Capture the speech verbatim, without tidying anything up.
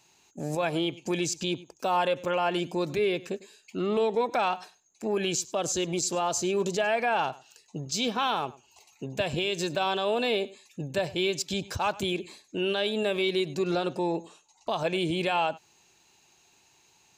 वहीं पुलिस की कार्यप्रणाली को देख लोगों का पुलिस पर से विश्वास ही उठ जाएगा। जी हाँ, दहेज दानवों ने दहेज की खातिर नई नवेली दुल्हन को पहली ही रात